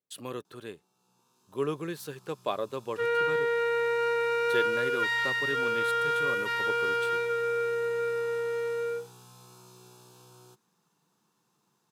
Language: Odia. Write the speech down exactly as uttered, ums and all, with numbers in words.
ଗ୍ରୀଷ୍ମ ଋତୁରେ ଗୁଳୁଗୁଳି ସହିତ ପାରଦ ବଢ଼ୁଥିବାରୁ ଚେନ୍ନାଇର ଉତ୍ତାପରେ ମୁଁ ନିସ୍ତେଜ ଅନୁଭବ କରୁଛି।